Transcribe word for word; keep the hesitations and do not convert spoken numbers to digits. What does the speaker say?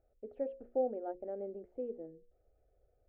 It stretched before me like an unending season.